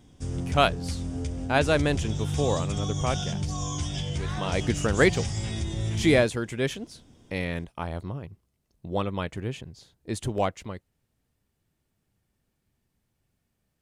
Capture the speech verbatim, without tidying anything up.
Because, as I mentioned before on another podcast with my good friend Rachel, she has her traditions, and I have mine. One of my traditions is to watch my